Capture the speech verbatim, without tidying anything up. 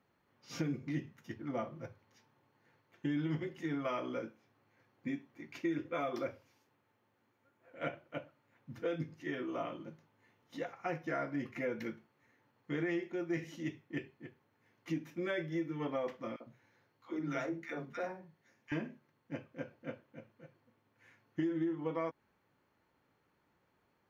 संगीत के लालच, फिल्म के लालच, नित्य के लालच, धन के लालच, क्या क्या नहीं कह देते। मेरे ही को देखिए कितना गीत बनाता, कोई लाइक करता है, है? फिर भी बना